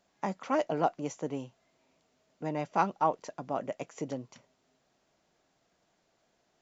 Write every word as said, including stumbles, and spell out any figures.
I cried a lot yesterday when I found out about the accident